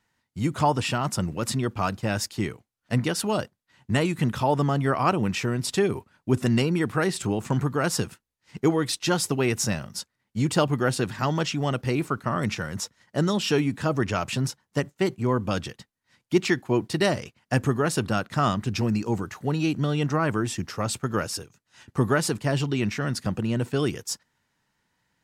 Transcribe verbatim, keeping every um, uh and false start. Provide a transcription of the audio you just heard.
You call the shots on what's in your podcast queue. And guess what? Now you can call them on your auto insurance too with the Name Your Price tool from Progressive. It works just the way it sounds. You tell Progressive how much you want to pay for car insurance, and they'll show you coverage options that fit your budget. Get your quote today at Progressive dot com to join the over twenty-eight million drivers who trust Progressive. Progressive Casualty Insurance Company and Affiliates.